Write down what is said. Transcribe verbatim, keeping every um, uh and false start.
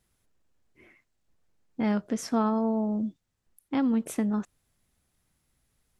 É, o pessoal é muito sem noção.